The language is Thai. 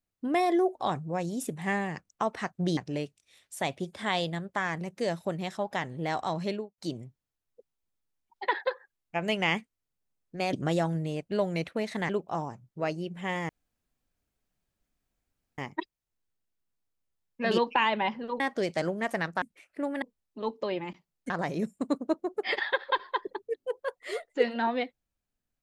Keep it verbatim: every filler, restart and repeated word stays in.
แม่ลูกอ่อนวัยยี่สิบห้าเอาผักบีบเล็กใส่พริกไทยน้ำตาลและเกลือคนให้เข้ากันแล้วเอาให้ลูกกินแป๊บนึงนะแม่มายองเนสลงในถ้วยขนาดลูกอ่อนวัยยี่สิบห้าแล้วบีบลูกตายไหมลูกหน้าตุยแต่ลูกน่าจะน้ำตาลลูกไม่น่าลูกตุยไหมอะไรอยู่ จึงเนาะพี่